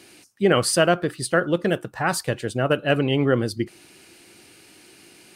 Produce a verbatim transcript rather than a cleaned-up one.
you know, set up, if you start looking at the pass catchers, now that Evan Ingram has become